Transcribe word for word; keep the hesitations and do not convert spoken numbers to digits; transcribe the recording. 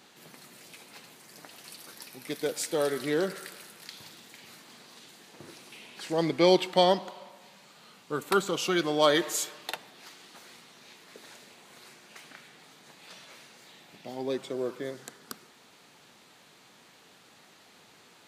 We'll get that started here. Let's run the bilge pump. Or first I'll show you the lights. The bow lights are working.